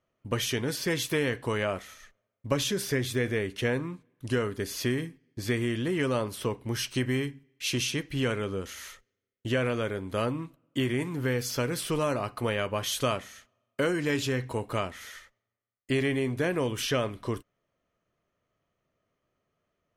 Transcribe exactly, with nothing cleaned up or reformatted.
başını secdeye koyar. Başı secdedeyken gövdesi zehirli yılan sokmuş gibi şişip yarılır. Yaralarından irin ve sarı sular akmaya başlar. Öylece kokar. İrininden oluşan kurt